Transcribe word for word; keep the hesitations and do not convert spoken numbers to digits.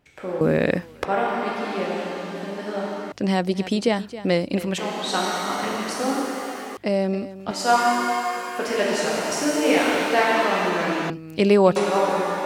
på øh, den her Wikipedia med information sammen fra alle steder. Øhm, og så fortæller det så tidligere, der kommer elever